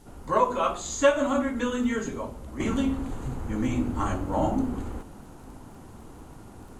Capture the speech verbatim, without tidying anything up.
broke up seven hundred million years ago. Really? You mean I'm wrong?